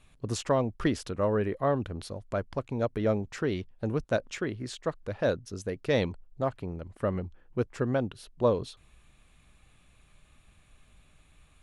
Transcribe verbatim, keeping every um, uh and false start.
But the strong priest had already armed himself by plucking up a young tree, and with that tree he struck the heads as they came, knocking them from him with tremendous blows.